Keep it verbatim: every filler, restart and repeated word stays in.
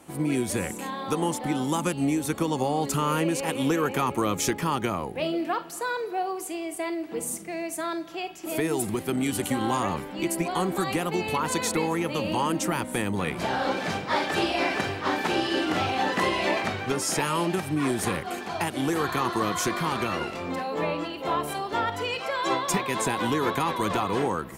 Music. The most beloved musical of all time is at Lyric Opera of Chicago. Raindrops on roses and whiskers on kittens. Filled with the music you love, it's the unforgettable classic story of the Von Trapp family. A deer, a female deer. The Sound of Music at Lyric Opera of Chicago. Do, re, mi, fa, sol, la, ti, do. Tickets at lyric opera dot org.